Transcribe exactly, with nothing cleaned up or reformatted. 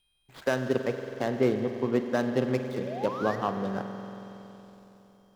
güçlendirmek, kendi elini kuvvetlendirmek için yapılan hamleler.